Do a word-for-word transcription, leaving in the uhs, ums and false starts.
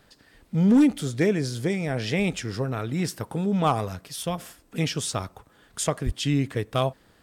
Muitos deles veem a gente, o jornalista, como mala, que só enche o saco, que só critica e tal.